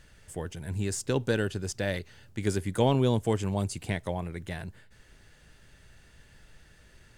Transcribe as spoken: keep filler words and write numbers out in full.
Fortune, and he is still bitter to this day because if you go on Wheel of Fortune once, you can't go on it again.